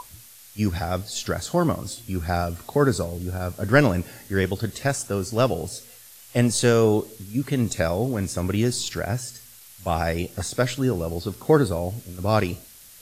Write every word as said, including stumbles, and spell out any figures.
you have stress hormones, you have cortisol, you have adrenaline. You're able to test those levels. And so you can tell when somebody is stressed by especially the levels of cortisol in the body.